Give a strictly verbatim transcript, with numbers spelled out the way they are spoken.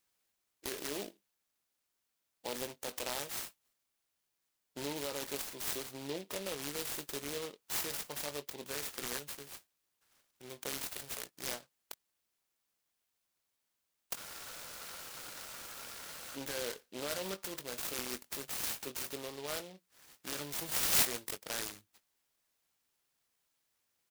Eu, olhando para trás, no lugar daqueles professores, nunca na vida aceitaria ser responsável por dez crianças num país estrangeiro. Yeah. Ainda não era uma turma, foi todos, todos do nono ano e éramos uns sessenta para aí.